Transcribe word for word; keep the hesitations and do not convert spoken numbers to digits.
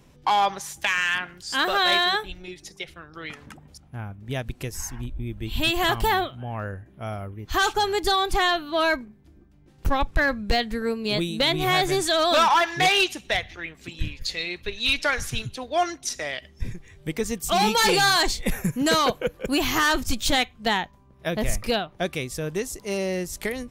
armor stands, uh-huh. but they've all been moved to different rooms. Uh, yeah, because we we be hey, how come more uh, rich. How come we don't have our proper bedroom yet? We, Ben we has his own. Well, I made a bedroom for you two, but you don't seem to want it. Because it's oh leaking. My gosh! No, we have to check that. Okay. Let's go. Okay, so this is current.